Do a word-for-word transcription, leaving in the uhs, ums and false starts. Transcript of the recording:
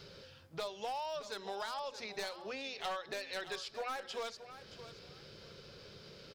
The laws and morality that we are that are described to us